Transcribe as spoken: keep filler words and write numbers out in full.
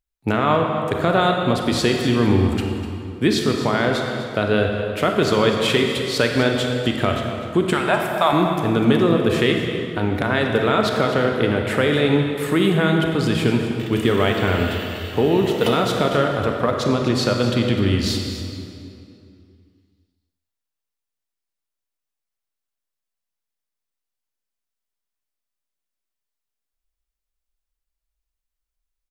Now, the cutout must be safely removed. This requires that a trapezoid-shaped segment be cut. Put your left thumb in the middle of the shape and guide the last cutter in a trailing freehand position with your right hand. Hold the last cutter at approximately seventy degrees.